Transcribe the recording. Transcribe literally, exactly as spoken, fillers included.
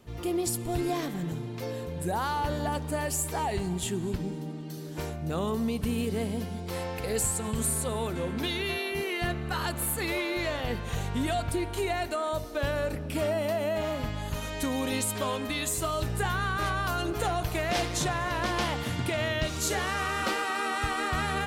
che mi spogliavano dalla testa in giù. Non mi dire che son solo mie pazzie, io ti chiedo perché, tu rispondi soltanto che c'è, che c'è.